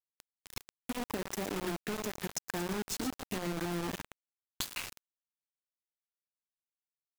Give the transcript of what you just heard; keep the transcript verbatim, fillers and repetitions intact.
Pete inapita katika nchi ya Uganda.